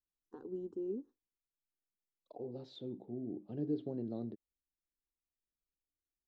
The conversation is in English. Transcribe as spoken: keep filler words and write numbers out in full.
that we do. Oh, that's so cool. I know there's one in London.